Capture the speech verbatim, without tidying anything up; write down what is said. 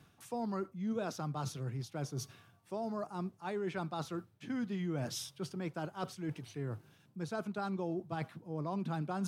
former U S ambassador, he stresses, former um, Irish ambassador to the U S, just to make that absolutely clear. Myself and Dan go back oh, a long time. Dan's